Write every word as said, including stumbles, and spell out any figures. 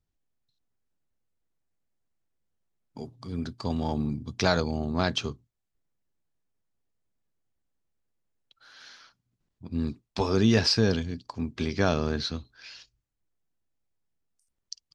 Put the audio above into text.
O- Como, claro, como macho. Mm, Podría ser, es complicado eso.